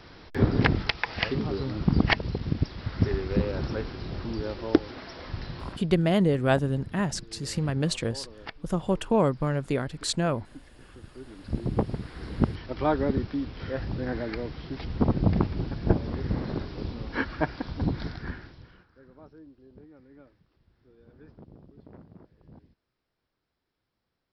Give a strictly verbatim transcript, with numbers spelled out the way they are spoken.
He demanded rather than asked to see my mistress, with a Hotor born of the Arctic snow.